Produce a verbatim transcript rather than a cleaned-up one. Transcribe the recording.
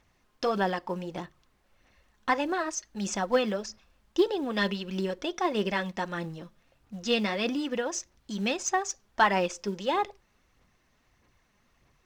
toda la comida. Además, mis abuelos tienen una biblioteca de gran tamaño, llena de libros y mesas para estudiar